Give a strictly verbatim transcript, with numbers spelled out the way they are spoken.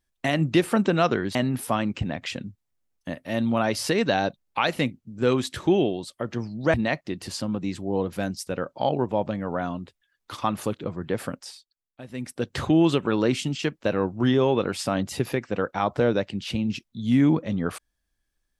and different than others and find connection. And when I say that, I think those tools are directly connected to some of these world events that are all revolving around conflict over difference. I think the tools of relationship that are real, that are scientific, that are out there, that can change you and your